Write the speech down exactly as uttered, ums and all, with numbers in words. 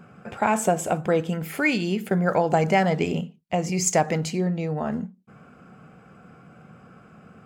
the process of breaking free from your old identity as you step into your new one.